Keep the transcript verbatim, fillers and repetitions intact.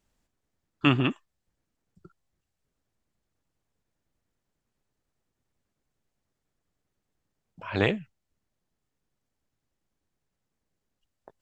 Ujú. Vale.